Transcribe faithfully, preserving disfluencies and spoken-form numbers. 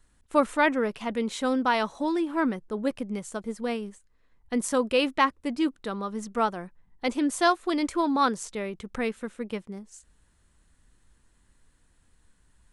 For Frederick had been shown by a holy hermit the wickedness of his ways, and so gave back the dukedom of his brother, and himself went into a monastery to pray for forgiveness.